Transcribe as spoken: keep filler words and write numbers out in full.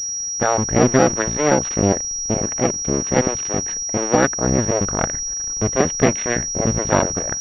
Dom Pedro Brazil sent in eighteen seventy-six a work on his empire, with his picture and his autograph.